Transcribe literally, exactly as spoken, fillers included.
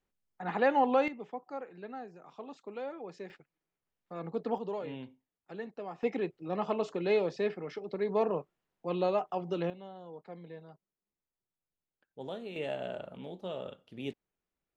انا حاليا والله بفكر ان انا إذا اخلص كليه واسافر. فانا كنت باخد رايك، امم. هل انت مع فكره ان انا اخلص كليه واسافر واشق طريق بره، ولا لا افضل هنا واكمل هنا؟ والله هي نقطة كبيرة.